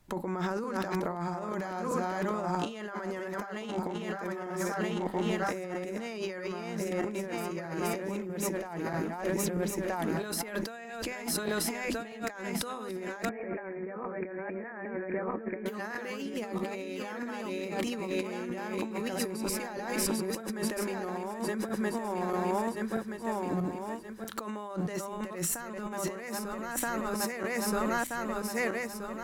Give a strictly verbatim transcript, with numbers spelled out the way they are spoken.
poco más adultas, trabajadoras, darodas, y en la mañana están ahí, y en la mañana están ahí, y en teenager, y universidad, universitaria, universitaria. Lo cierto es que solo cierto me encantó vivir yo creía que era maritivo, que era comunicación social, después me terminó, después me terminó, después me terminó como desinteresado por eso, hacer eso, hacer eso.